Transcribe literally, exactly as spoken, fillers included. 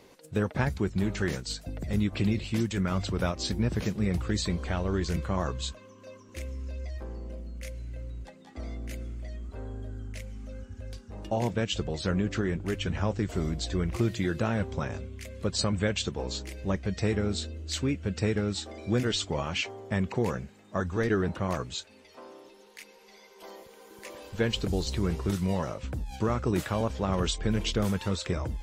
They're packed with nutrients, and you can eat huge amounts without significantly increasing calories and carbs. All vegetables are nutrient-rich and healthy foods to include to your diet plan, but some vegetables, like potatoes, sweet potatoes, winter squash, and corn, are greater in carbs. Vegetables to include more of: broccoli, cauliflower, spinach, tomatoes, kale,